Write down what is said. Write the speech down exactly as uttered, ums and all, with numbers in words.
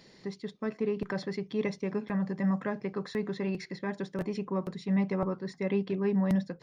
sest just Balti riigid kasvasid kiiresti ja kõhklemata demokraatlikuks õigusriigiks, kes väärtustavad isikuvabadusi, meediavabadust ja riigi võimu ennustatavust.